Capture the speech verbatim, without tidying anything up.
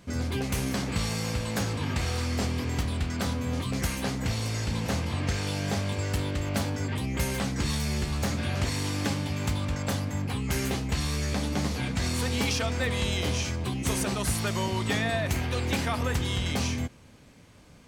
Sedíš a nevíš, co se to s tebou děje, do ticha hledíš.